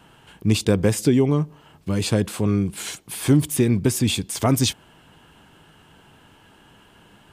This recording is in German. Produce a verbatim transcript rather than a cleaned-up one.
nicht der beste Junge, weil ich halt von fünfzehn bis ich zwanzig